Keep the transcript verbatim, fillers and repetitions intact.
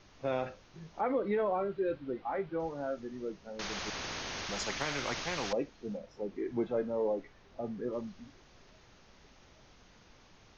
Uh, I'm, you know, honestly, that's the thing. I don't have any like kind of mess. I kind of, I kind of like the mess, like, it, which I know, like, um, I'm